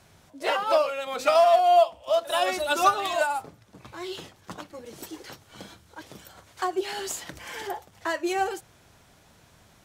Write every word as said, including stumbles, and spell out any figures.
¡Ya! ¡No! ¡No! ¡Otra vez la salida! ¡Ay! ¡Ay, pobrecito! Ay. ¡Adiós! ¡Adiós!